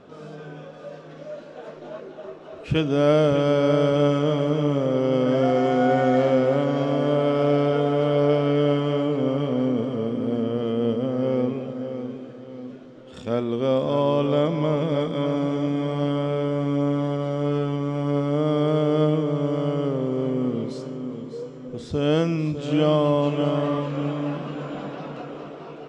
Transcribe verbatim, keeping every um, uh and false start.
كذا خلق عالم است حسین جانم